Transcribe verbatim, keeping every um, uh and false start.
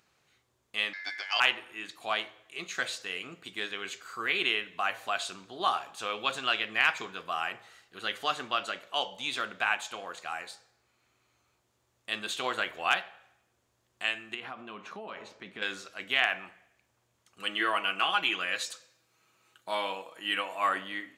And it is quite interesting because it was created by flesh and blood. So it wasn't like a natural divide. It was like flesh and blood's like, oh, these are the bad stores, guys. And the store's like, what? And they have no choice because, again, when you're on a naughty list, or, you know, or you,